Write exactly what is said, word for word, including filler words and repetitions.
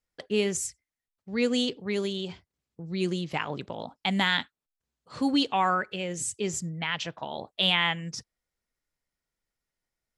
is really, really, really valuable, and that who we are is, is magical. And